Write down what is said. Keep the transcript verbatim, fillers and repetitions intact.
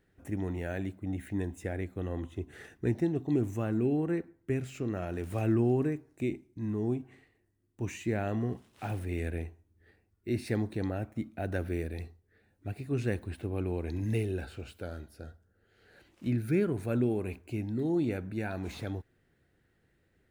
patrimoniali, quindi finanziari, economici, ma intendo come valore personale, valore che noi possiamo avere e siamo chiamati ad avere. Ma che cos'è questo valore nella sostanza? Il vero valore che noi abbiamo e siamo